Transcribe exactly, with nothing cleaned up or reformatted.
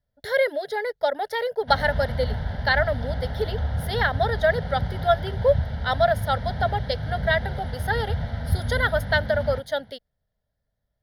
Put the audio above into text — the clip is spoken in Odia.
ଥରେ ମୁଁ ଜଣେ କର୍ମଚାରୀଙ୍କୁ ବାହାର କରିଦେଲି, କାରଣ ମୁଁ ଦେଖିଲି ସେ ଆମର ଜଣେ ପ୍ରତିଦ୍ୱନ୍ଦ୍ୱୀଙ୍କୁ ଆମର ସର୍ବୋତ୍ତମ ଟେକ୍ନୋକ୍ରାଟଙ୍କ ବିଷୟରେ ସୂଚନା ହସ୍ତାନ୍ତର କରୁଛନ୍ତି।